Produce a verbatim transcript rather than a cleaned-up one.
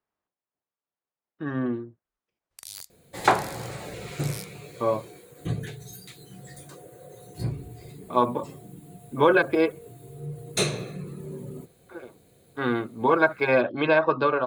إمم. آه. آه ب باقول لك إيه إمم، باقول لك مين هياخد دوري